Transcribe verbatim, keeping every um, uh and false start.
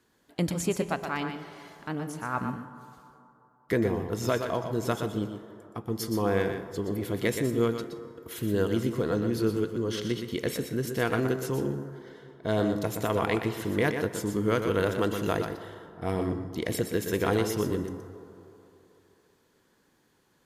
interessierte Parteien an uns haben. Genau, das ist halt auch eine Sache, die ab und zu mal so irgendwie vergessen wird. Für eine Risikoanalyse wird nur schlicht die Assetliste herangezogen, ähm, dass da aber eigentlich viel mehr dazu gehört oder dass man vielleicht ähm, die Assetliste gar nicht so in dem